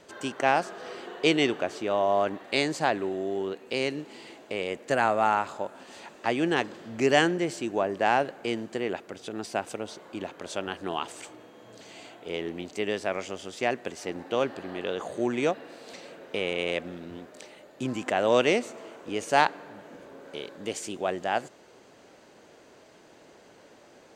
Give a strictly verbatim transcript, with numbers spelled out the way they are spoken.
en educación, en salud, en eh, trabajo. Hay una gran desigualdad entre las personas afros y las personas no afro. El Ministerio de Desarrollo Social presentó el primero de julio eh, indicadores y esa eh, desigualdad